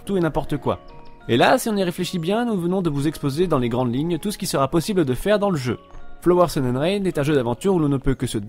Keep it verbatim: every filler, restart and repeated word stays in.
tout et n'importe quoi. Et là, si on y réfléchit bien, nous venons de vous exposer dans les grandes lignes tout ce qui sera possible de faire dans le jeu. Flower Sun and Rain est un jeu d'aventure où l'on ne peut que se